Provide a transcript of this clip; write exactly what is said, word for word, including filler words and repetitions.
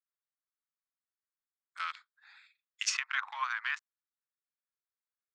Claro. ¿Y siempre juegos de mesa?